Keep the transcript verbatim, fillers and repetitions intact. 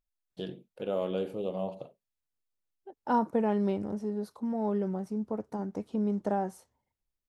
Sí, pero lo disfruto, me gusta. Ah, pero al menos eso es como lo más importante, que mientras